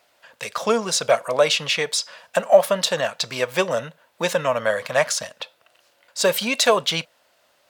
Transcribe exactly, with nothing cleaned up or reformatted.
They're clueless about relationships and often turn out to be a villain with a non-American accent. So if you tell G